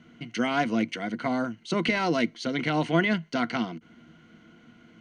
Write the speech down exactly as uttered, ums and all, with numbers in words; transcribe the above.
Drive like drive a car. SoCal like Southern California dot com.